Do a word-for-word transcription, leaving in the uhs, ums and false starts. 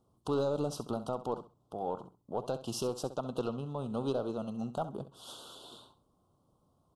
pude haberla suplantado por, por otra que hiciera exactamente lo mismo y no hubiera habido ningún cambio.